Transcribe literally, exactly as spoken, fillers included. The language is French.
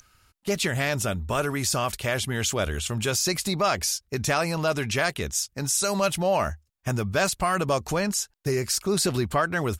Get your hands on buttery soft cashmere sweaters from just sixty bucks, Italian leather jackets, and so much more. And the best part about Quince, they exclusively partner with